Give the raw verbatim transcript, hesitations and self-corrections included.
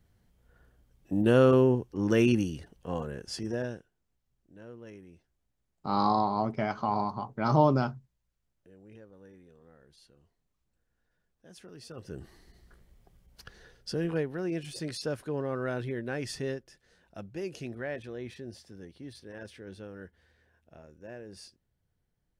No lady on it. See that? No lady. 哦 ，OK， 好好好。然后呢 ？And we have a lady on ours, so that's really something. So anyway, really interesting stuff going on around here. Nice hit. A big congratulations to the Houston Astros owner. Uh, that is